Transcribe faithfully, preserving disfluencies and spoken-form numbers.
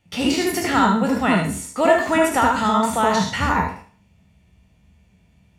Vacations to come with Quince. Go to quince dot com slash pack.